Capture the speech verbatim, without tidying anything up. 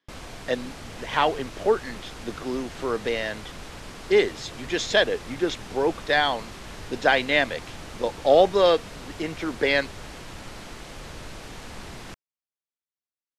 and how important the glue for a band is. You just said it. You just broke down the dynamic, the, all the interband